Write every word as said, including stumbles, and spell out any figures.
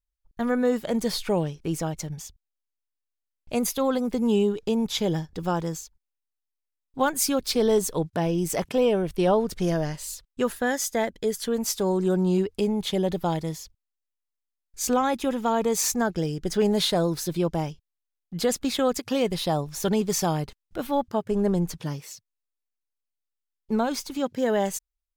and remove and destroy these items. Installing the new in-chiller dividers. Once your chillers or bays are clear of the old P O S, your first step is to install your new in-chiller dividers. Slide your dividers snugly between the shelves of your bay. Just be sure to clear the shelves on either side before popping them into place. Most of your P O S